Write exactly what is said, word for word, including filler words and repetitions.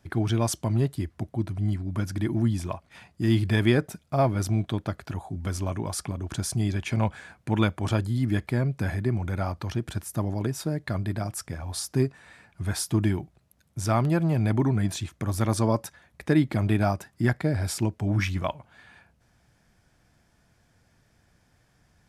Vykouřila z paměti, pokud v ní vůbec kdy uvízla. Je jich devět a vezmu to tak trochu bez ladu a skladu. Přesněji řečeno podle pořadí, v jakém tehdy moderátoři představovali své kandidátské hosty ve studiu. Záměrně nebudu nejdřív prozrazovat, který kandidát jaké heslo používal.